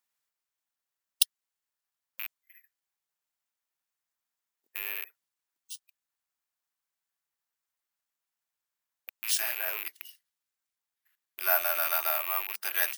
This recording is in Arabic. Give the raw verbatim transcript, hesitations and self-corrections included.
إمم. دي سهلة أوي دي. لا، لا، لا، لا، لا، ما برتقالي.